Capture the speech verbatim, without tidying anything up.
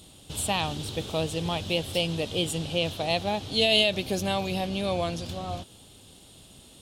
sounds, because it might be a thing that isn't here forever. Yeah, yeah, because now we have newer ones as well.